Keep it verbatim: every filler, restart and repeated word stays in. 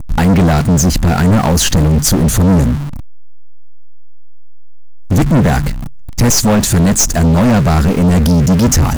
eingeladen, sich bei einer Ausstellung zu informieren. Wittenberg. Tesvolt vernetzt erneuerbare Energie digital.